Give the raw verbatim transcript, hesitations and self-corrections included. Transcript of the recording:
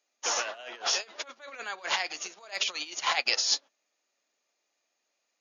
haggis. People don't know what haggis is. What actually is haggis?